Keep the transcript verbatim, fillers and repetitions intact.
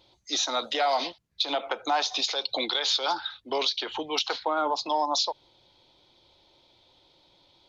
и се надявам, че на петнайсети след Конгреса българския футбол ще поеме в нова насока.